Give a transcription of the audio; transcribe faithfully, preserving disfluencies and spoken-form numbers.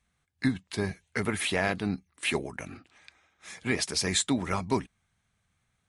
Ute över fjärden, fjorden, reste sig stora bull.